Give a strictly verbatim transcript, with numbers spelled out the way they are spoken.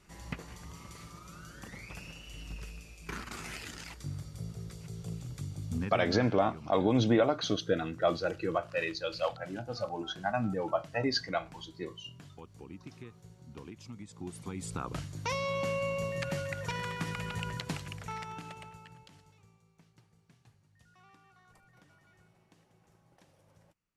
Per exemple, alguns biòlegs sostenen que els arqueobacteris i els eucariotes evolucionaren d'eubacteris gram-positius. Od politike do ličnog iskustva i stava.